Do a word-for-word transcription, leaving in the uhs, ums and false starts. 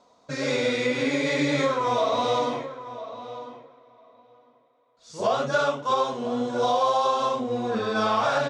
صدق الله العظيم.